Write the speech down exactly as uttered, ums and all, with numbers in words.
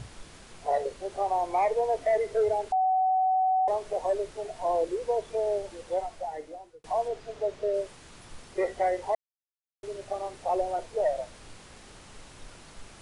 خواهش میکنم. مردم تاریخ ایران که حالتون عالی باشه، امیدوارم که ایام به کامتون باشه، بهترین ها میکنم سلامتی آرام.